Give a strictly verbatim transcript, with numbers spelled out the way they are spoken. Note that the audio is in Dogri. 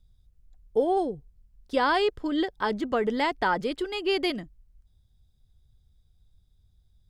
ओह् ! क्या एह् फुल्ल अज्ज बडलै ताजे चुने गेदे न?